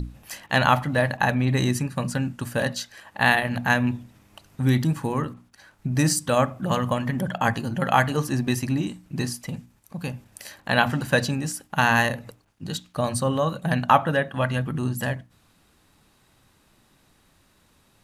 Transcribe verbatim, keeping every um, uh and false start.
And after that I made a async function to fetch, and I'm waiting for this dot dollar content dot article. Dot articles is basically this thing, okay. And after the fetching this, I just console log, and after that what you have to do is that